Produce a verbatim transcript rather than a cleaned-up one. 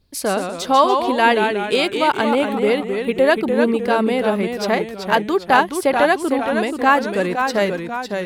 सँ छओ खिलाड़ी एक वा अनेक बेर हिटरक भूमिकामे रहैत छथि आ दूटा सेटरक रूपमे काज करैत छथि।